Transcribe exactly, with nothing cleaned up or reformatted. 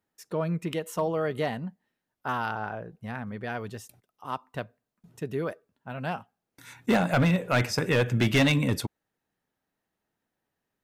going to get solar again, uh, yeah, maybe I would just opt to to do it. I don't know. Yeah, I mean, like I said, at the beginning, it's